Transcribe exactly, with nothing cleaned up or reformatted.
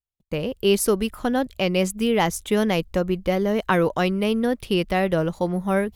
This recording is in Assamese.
তে এই ছবিখনত এন এছ ডি ৰাষ্ট্ৰীয় নাট্য বিদ্যালয় আৰু অন্যান্য থিয়েটাৰ দলসমূহৰ